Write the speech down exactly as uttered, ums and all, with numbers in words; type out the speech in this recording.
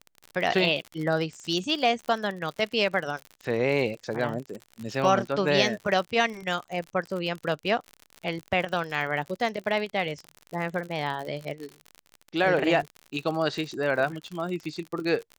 Pero Sí, eh, lo difícil es cuando no te pide perdón, sí, ¿verdad? exactamente. En ese Por momento tu bien donde propio, no, eh, por tu bien propio, el perdonar, ¿verdad? Justamente para evitar eso, las enfermedades, el, el claro, y, a- ren. y como decís, de verdad es mucho más difícil porque